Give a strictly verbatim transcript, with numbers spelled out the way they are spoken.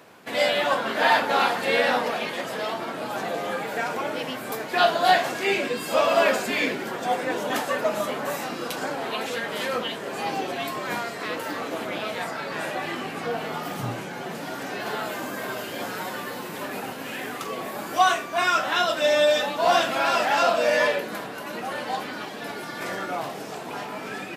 Double X T! Double X T! One pound halibut! One pound halibut!